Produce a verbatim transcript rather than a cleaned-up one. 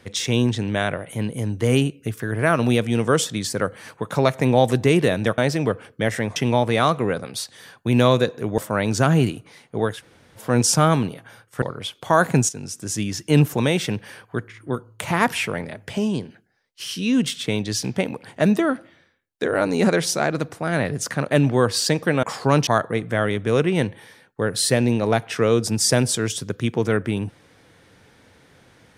a change in matter, and, and they, they figured it out. And we have universities that are, we're collecting all the data, and they're analyzing, we're measuring all the algorithms. We know that it works for anxiety, it works for insomnia, for disorders, Parkinson's disease, inflammation. We're, we're capturing that pain, huge changes in pain. And they're, they're on the other side of the planet. It's kind of, and we're synchronizing crunch heart rate variability, and we're sending electrodes and sensors to the people that are being